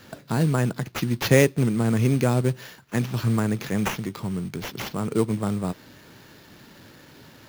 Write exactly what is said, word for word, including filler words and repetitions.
all meinen Aktivitäten, mit meiner Hingabe einfach an meine Grenzen gekommen bist. Es war, irgendwann war